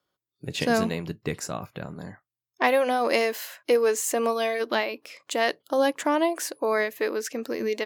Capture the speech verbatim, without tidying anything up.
They changed so, the name to Dixoff down there. I don't know if it was similar like Jet Electronics or if it was completely